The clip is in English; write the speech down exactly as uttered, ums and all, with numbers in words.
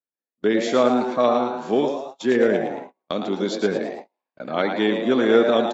Bashan ha voth Jair unto this day, and I gave Gilead unto